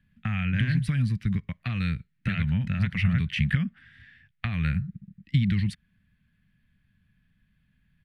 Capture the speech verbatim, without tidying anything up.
ale... dorzucając do tego, ale tak, wiadomo, tak, zapraszamy tak. do odcinka, ale i dorzucając